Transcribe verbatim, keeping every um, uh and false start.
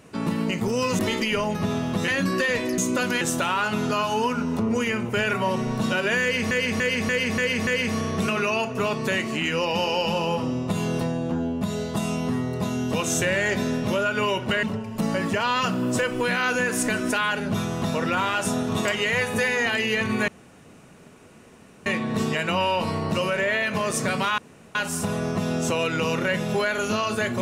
Incluso pidió gente, también estando aún muy enfermo, la ley hey, hey, hey, hey, hey, no lo protegió. José Guadalupe, él ya se fue a descansar por las calles de Allende. Ya no lo veremos jamás, solo recuerdos de